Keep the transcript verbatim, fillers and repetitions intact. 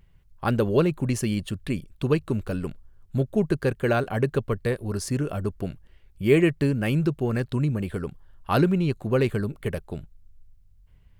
அந்த ஓலைக் குடிசையைச் சுற்றி துவைக்கும் கல்லும் முக்கூட்டுக் கற்களால் அடுக்கப்பட்ட ஒரு சிறு அடுப்பும் ஏழெட்டு நைந்து போன துணி மணிகளும் அலுமினியக் குவளைகளும் கிடக்கும்.